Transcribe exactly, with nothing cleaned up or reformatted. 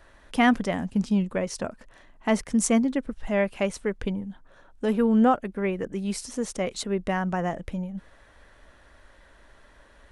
Camperdown, continued Greystock, has consented to prepare a case for opinion, though he will not agree that the Eustace estate shall be bound by that opinion.